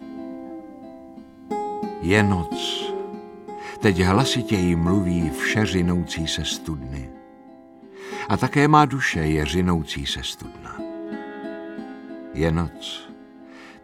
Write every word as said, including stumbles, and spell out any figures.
Je noc. Teď hlasitěji mluví vše řinoucí se studny. A také má duše je řinoucí se studna. Je noc.